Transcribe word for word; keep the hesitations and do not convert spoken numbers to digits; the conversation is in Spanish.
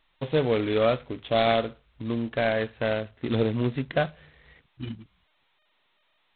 no se volvió a escuchar nunca ese estilo de música. Y